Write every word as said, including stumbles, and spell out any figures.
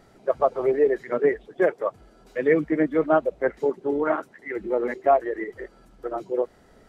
ci ha fatto vedere fino adesso. Certo, nelle ultime giornate, per fortuna, io ho giocato nel Cagliari e sono ancora